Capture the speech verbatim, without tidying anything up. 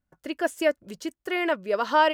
यात्रिकस्य विचित्रेण व्यवहारेण